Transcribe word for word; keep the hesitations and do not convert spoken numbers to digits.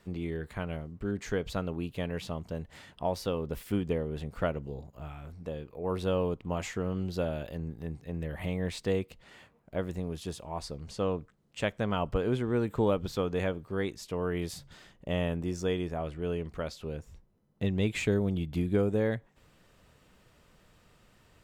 into your kind of brew trips on the weekend or something. Also, the food there was incredible. Uh, the orzo with mushrooms uh, and, and, and their hanger steak, everything was just awesome. So check them out. But it was a really cool episode. They have great stories, and these ladies I was really impressed with. And make sure when you do go there,